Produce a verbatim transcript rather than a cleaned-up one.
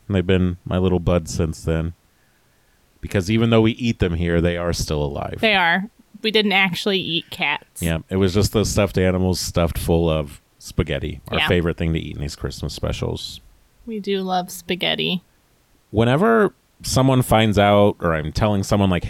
And they've been my little buds since then. Because even though we eat them here, they are still alive. They are. We didn't actually eat cats. Yeah, it was just those stuffed animals stuffed full of spaghetti. Our yeah. favorite thing to eat in these Christmas specials. We do love spaghetti. Whenever someone finds out, or I'm telling someone like,